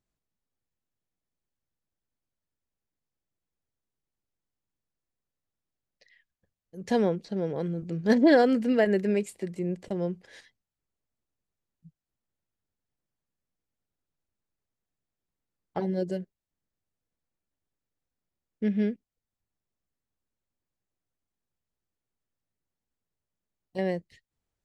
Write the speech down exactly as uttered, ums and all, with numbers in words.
Tamam tamam anladım. Anladım ben ne demek istediğini, tamam. Anladım. Hı hı. Evet.